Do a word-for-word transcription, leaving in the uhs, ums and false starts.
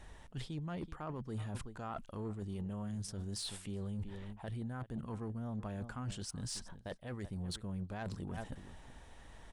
But he might probably have got over the annoyance of this feeling had he not been overwhelmed by a consciousness that everything was going badly with him.